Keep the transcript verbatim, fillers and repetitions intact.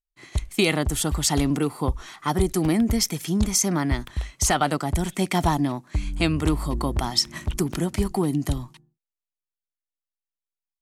Cierra tus ojos al embrujo. Abre tu mente este fin de semana. Sábado catorce, Cabano. Embrujo Copas. Tu propio cuento.